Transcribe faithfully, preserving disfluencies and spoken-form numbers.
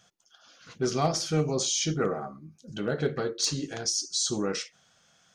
His last film was "Shibiram", directed by T S Suresh.